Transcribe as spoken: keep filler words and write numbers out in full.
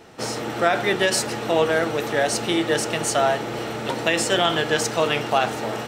Grab your disc holder with your S P E disc inside and place it on the disc holding platform.